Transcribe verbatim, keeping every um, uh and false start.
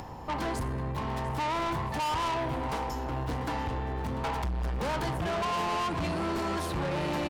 a wistful cry. Well, there's no use waiting.